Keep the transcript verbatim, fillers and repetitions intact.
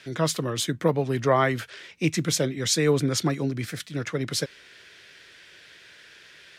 and customers who probably drive eighty percent of your sales, and this might only be fifteen or twenty percent.